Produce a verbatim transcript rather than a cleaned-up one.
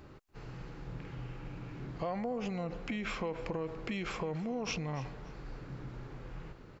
а можно пифа про пифа можно